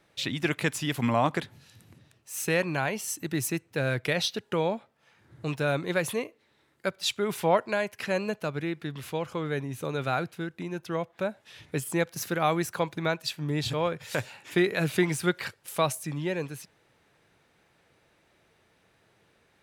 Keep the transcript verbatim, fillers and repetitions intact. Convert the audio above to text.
Was ist der Eindruck jetzt hier vom Lager? Sehr nice. Ich bin seit äh, gestern hier. Und ähm, ich weiss nicht, ob das Spiel Fortnite kennt, aber ich bin mir vorgekommen, wenn ich in so eine Welt reindroppen würde. Ich weiss nicht, ob das für alle ein Kompliment ist, für mich schon. Ich finde es wirklich faszinierend.